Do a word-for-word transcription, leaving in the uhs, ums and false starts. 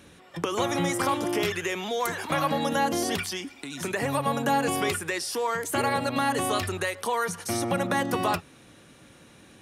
But loving me is complicated and more. 말과 몸은 아주 쉽지. 근데 행과 마음은 다른 space that short. 사랑한다는 말이 썼던 that chorus. 수십 번은 뱉어봐.